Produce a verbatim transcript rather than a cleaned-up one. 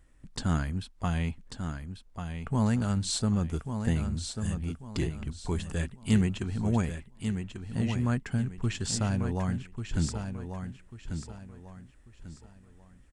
times by times by dwelling on some of the things that he did to push that image of him away, image of him as you might try to push aside a large pendulum.